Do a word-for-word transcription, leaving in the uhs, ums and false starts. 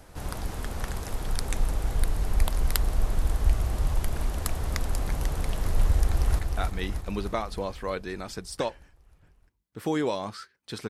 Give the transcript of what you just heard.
At me and was about to ask for I D, and I said, stop. Before you ask, just look